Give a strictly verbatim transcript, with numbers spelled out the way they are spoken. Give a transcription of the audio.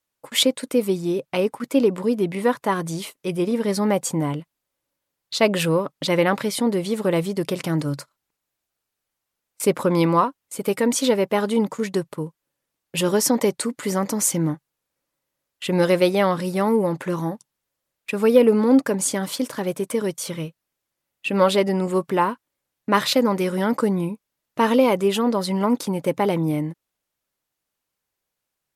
couché tout éveillé à écouter les bruits des buveurs tardifs et des livraisons matinales. Chaque jour, j'avais l'impression de vivre la vie de quelqu'un d'autre. Ces premiers mois, c'était comme si j'avais perdu une couche de peau. Je ressentais tout plus intensément. Je me réveillais en riant ou en pleurant. Je voyais le monde comme si un filtre avait été retiré. Je mangeais de nouveaux plats, marchais dans des rues inconnues, parlais à des gens dans une langue qui n'était pas la mienne.